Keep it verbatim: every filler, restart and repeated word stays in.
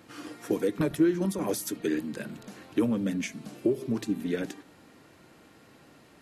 Vorweg natürlich unsere Auszubildenden, junge Menschen, hochmotiviert,